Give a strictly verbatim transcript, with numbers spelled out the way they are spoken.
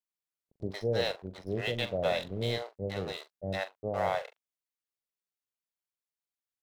His name is written by Neil Ellis and Fry.